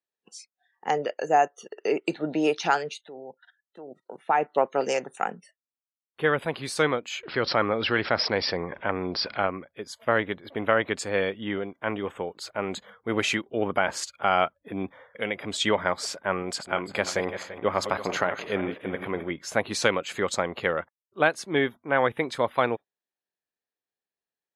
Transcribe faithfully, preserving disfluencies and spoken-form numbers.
and that it would be a challenge to to fight properly at the front. Kira, thank you so much for your time. That was really fascinating, and um, it's very good. It's been very good to hear you and, and your thoughts, and we wish you all the best uh, in when it comes to your house and um, getting your house back on track in, in the coming weeks. Thank you so much for your time, Kira. Let's move now, I think, to our final